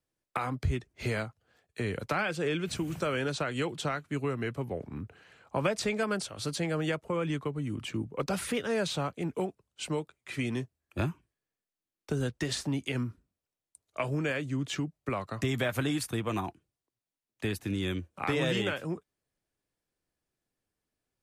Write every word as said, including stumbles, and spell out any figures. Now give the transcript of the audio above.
armpit hair. Øh, og der er altså elleve tusind, der har været inde og sagt, jo tak, vi ryger med på vognen. Og hvad tænker man så? Så tænker man, jeg prøver lige at gå på YouTube. Og der finder jeg så en ung, smuk kvinde, ja, der hedder Destiny M. Og hun er YouTube-blogger. Det er i hvert fald ikke et strippernavn. Destiny M. Ej, det er ligner, det hun...